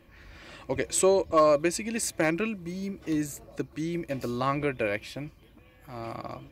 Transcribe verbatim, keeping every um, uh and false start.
Okay, so uh, basically spandrel beam is the beam in the longer direction. Uh,